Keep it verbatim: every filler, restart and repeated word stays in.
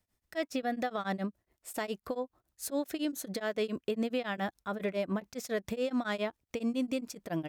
ക ചിവന്തവാനും, സൈക്കോ, സൂഫിയും സുജാതയും എന്നിവയാണ് അവരുടെ മറ്റ് ശ്രദ്ധേയമായ തെന്നിന്ത്യൻ ചിത്രങ്ങൾ.